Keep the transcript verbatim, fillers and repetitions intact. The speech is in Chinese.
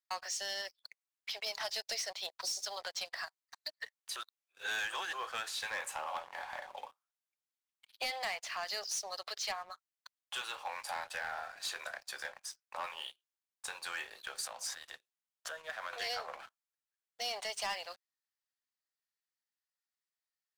可是偏偏它就对身体不是这么的健康。就呃，如果如果喝鲜奶茶的话，应该还好吧？鲜奶茶就什么都不加吗？就是红茶加鲜奶就这样子，然后你珍珠也就少吃一点，这应该还蛮健康的吧？那你在家里都